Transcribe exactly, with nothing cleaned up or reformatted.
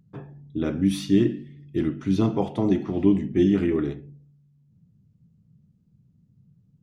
La Bussier est le plus important des cours d'eau du Pays riolais.